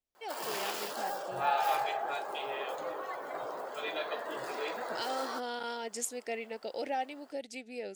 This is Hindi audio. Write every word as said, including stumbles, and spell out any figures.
आमिर खान की। हाँ आमिर खान की है, करीना कपूर की गई ना। हाँ जिसमें करीना कपूर और रानी मुखर्जी भी है